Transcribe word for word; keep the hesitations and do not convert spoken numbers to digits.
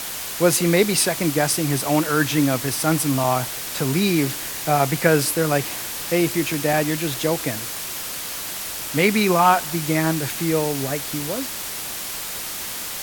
was he maybe second-guessing his own urging of his sons-in-law to leave uh, because they're like, hey, future dad, you're just joking. Maybe Lot began to feel like he was